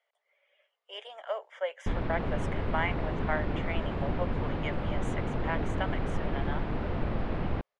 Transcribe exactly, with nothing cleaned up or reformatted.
Eating oat flakes for breakfast combined with hard training will hopefully give me a six-pack stomach soon enough.